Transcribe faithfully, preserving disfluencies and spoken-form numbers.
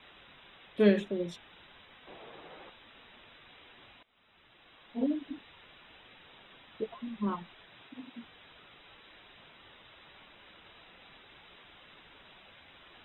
对，是的，是的。哦，哇，